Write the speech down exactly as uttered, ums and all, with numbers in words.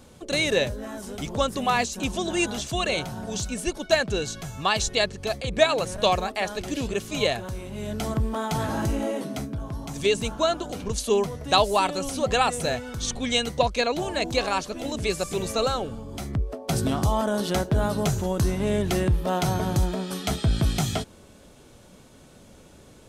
contrair. E quanto mais evoluídos forem os executantes, mais estética e bela se torna esta coreografia. De vez em quando, o professor dá o ar da sua graça, escolhendo qualquer aluna que arrasta com leveza pelo salão.